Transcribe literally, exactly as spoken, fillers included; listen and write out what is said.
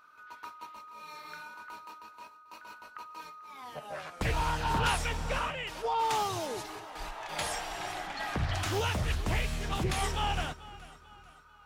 Up and got it! Whoa! Left it, takes it over Armada!